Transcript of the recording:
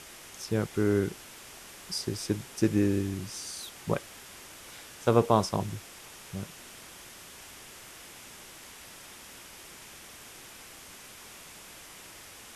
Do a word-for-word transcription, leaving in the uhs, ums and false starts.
C'est un peu... C'est c'est- c'est des... Ouais, ça va pas ensemble. Ouais.